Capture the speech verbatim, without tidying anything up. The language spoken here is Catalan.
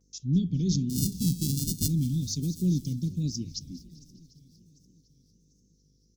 No apareix en la confirma clarament la seva qualitat d'eclesiàstic.